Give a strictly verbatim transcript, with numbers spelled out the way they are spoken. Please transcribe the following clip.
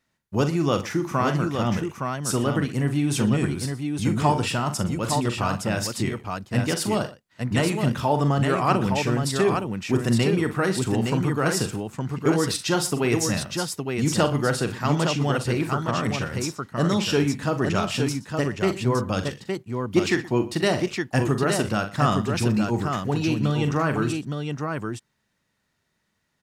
Whether you love true crime or comedy, crime or celebrity comedy, interviews or celebrity news, interviews you or call news, the shots on what's in your podcast too. And guess what? And now you what? can call them on now your auto insurance too auto insurance with the Name Your Price tool from Progressive. It works just the way it, it sounds. Just the way it you tell Progressive how you much you want to pay for car insurance, and they'll show you coverage options that fit your budget. Get your quote today at Progressive dot com to join the over twenty-eight million drivers.